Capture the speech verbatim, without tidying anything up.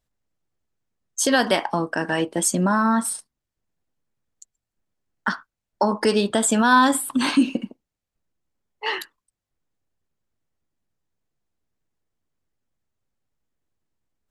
白でお伺いいたします。あ、お送りいたします。